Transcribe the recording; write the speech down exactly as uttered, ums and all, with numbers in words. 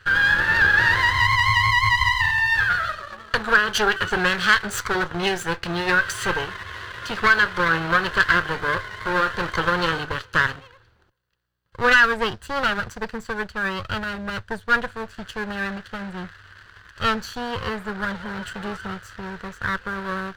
A graduate of the Manhattan School of Music in New York City, Tijuana-born Monica Abrego grew up in Colonia Libertad. When I was eighteen, I went to the conservatory and I met this wonderful teacher, Mary McKenzie. And she is the one who introduced me to this opera world.